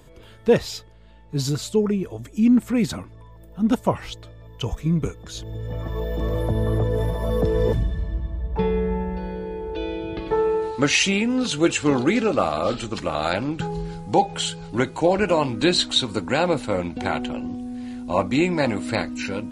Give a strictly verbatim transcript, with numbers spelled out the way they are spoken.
This is the story of Ian Fraser and the first talking books. Machines which will read aloud to the blind, books recorded on discs of the gramophone pattern, are being manufactured